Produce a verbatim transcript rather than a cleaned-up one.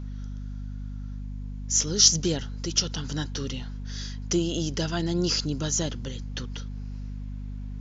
Слышь, Сбер, ты че там в натуре? Ты и давай на них не базарь, блядь, тут.